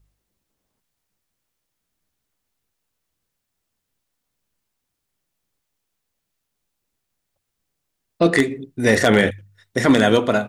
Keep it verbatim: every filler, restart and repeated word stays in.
Ok, déjame, déjame la veo para,